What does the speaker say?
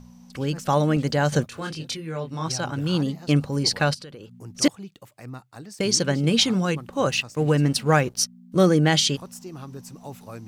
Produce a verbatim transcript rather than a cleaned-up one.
week following the death of twenty-two-year-old Mahsa Amini in police custody. In the face of a nationwide push for women's rights, Lily Meshi